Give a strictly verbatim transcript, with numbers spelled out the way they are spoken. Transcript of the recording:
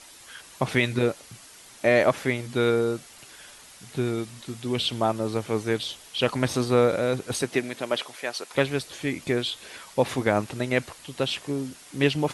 Ao fim de, é, ao fim de, de, de duas semanas a fazeres, já começas a, a, a sentir muita mais confiança. Porque às vezes tu ficas ofegante, nem é porque tu estás que, mesmo